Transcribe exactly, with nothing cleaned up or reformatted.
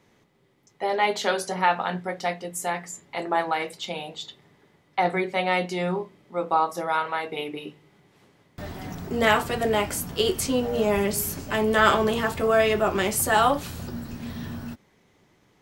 Then I chose to have unprotected sex, and my life changed. Everything I do revolves around my baby. Now for the next eighteen years, I not only have to worry about myself,